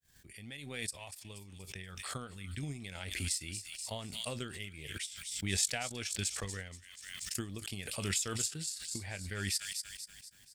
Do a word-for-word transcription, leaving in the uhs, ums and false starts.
in many ways, offload what they are currently doing in I P C on other aviators. We established this program through looking at other services who had very